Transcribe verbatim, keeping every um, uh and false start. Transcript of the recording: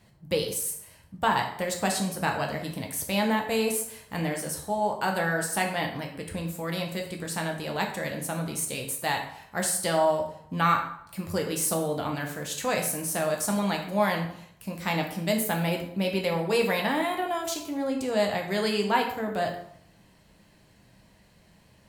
base. But there's questions about whether he can expand that base, and there's this whole other segment, like between forty and fifty percent of the electorate in some of these states that are still not completely sold on their first choice. And so if someone like Warren can kind of convince them, maybe, maybe they were wavering, I don't know if she can really do it, I really like her, but